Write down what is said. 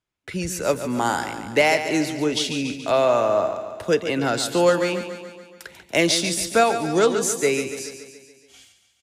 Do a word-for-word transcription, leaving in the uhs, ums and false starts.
peace of mind. That is what she uh, put in her story. And she spelled real estate